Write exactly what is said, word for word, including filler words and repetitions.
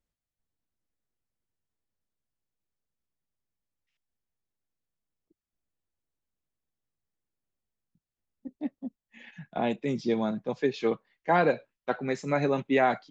Ah, entendi, mano. Então fechou. Cara, tá começando a relampear aqui.